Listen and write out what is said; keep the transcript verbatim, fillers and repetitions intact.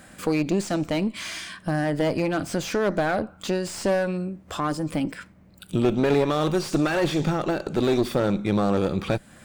before you do something uh, that you're not so sure about, just um, pause and think. Ludmila Yamalova, the managing partner at the legal firm Yamalova and Plett.